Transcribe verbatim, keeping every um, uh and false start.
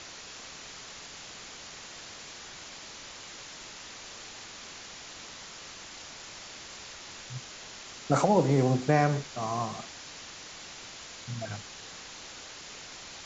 Là không có thị trường Việt Nam. Ờ.